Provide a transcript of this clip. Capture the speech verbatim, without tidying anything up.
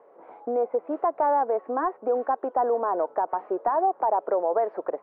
necesita cada vez más de un capital humano capacitado para promover su crecimiento.